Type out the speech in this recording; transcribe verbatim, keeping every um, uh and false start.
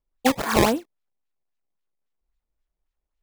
Út hỏi.